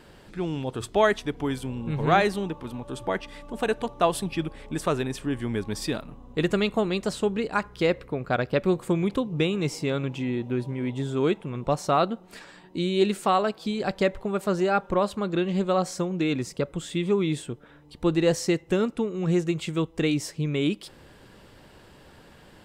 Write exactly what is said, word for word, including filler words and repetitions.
Um Motorsport, depois um uhum. Horizon, depois um Motorsport. Então faria total sentido eles fazerem esse review mesmo esse ano. Ele também comenta sobre a Capcom, cara. A Capcom que foi muito bem nesse ano de dois mil e dezoito, no ano passado. E ele fala que a Capcom vai fazer a próxima grande revelação deles, que é possível isso. Que poderia ser tanto um Resident Evil três Remake...